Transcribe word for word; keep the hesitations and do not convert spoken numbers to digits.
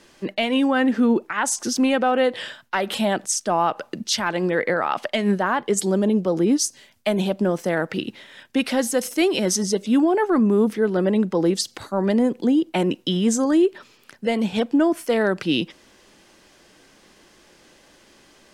And anyone who asks me about it, I can't stop chatting their ear off. And that is limiting beliefs and hypnotherapy. Because the thing is, is if you want to remove your limiting beliefs permanently and easily, then hypnotherapy